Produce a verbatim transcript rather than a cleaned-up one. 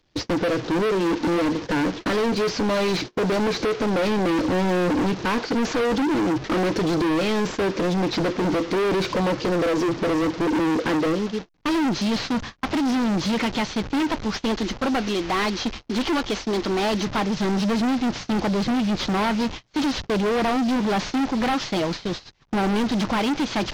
temperatura e, e habitat. Além disso, nós podemos ter também, né, um, um impacto na saúde humana. Aumento de doença transmitida por vetores, como aqui no Brasil, por exemplo, a dengue. Além disso, a previsão indica que há setenta por cento de probabilidade de que o aquecimento médio para os anos dois mil e vinte e cinco a dois mil e vinte e nove seja superior a um vírgula cinco graus Celsius, um aumento de quarenta e sete